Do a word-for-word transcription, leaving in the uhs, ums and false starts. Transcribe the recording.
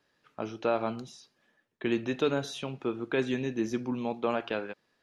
ajouta Aramis, que les détonations peuvent occasionner des éboulements dans la caverne.